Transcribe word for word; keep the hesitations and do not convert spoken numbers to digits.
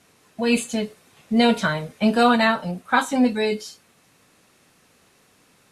wasted no time in going out and crossing the bridge